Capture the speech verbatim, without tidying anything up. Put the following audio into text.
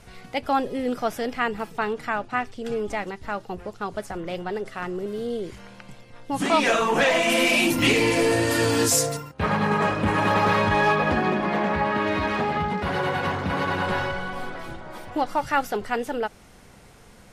แต่ก่อนอื่นขอเชิญทานรับฟังข่าวภาคที่หนึ่งจากนักข่าวของพวกเราประจำแรงวันอังคารมื้อนี้หัวข้อหัวข้อข่าวสำคัญสำหรับ